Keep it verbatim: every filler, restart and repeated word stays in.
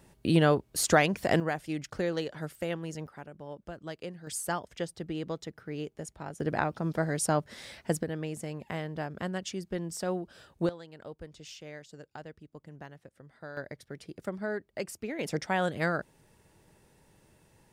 you know, strength and refuge. Clearly her family's incredible, but like in herself, just to be able to create this positive outcome for herself has been amazing. And um, and that she's been so willing and open to share so that other people can benefit from her expertise, from her experience, her trial and error.